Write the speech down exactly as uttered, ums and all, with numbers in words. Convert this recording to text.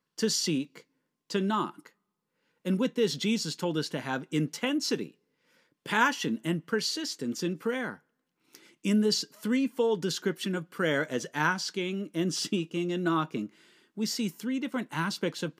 to seek, to knock. And with this, Jesus told us to have intensity, passion, and persistence in prayer. In this threefold description of prayer as asking and seeking and knocking, we see three different aspects of